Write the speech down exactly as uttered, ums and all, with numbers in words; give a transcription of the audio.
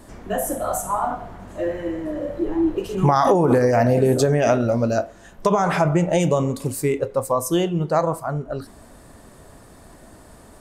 بس باسعار يعني معقوله يعني لجميع العملاء. طبعا حابين ايضا ندخل في التفاصيل ونتعرف عن